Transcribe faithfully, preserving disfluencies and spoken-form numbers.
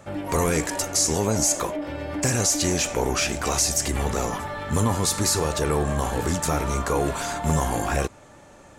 Projekt Slovensko teraz tiež poruší klasický model. Mnoho spisovateľov, mnoho výtvarníkov, mnoho her